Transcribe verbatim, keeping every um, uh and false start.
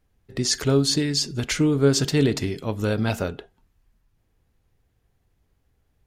It discloses the true versatility of their method.